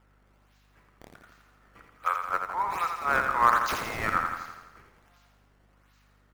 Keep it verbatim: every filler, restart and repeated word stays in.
Однокомнатная квартира.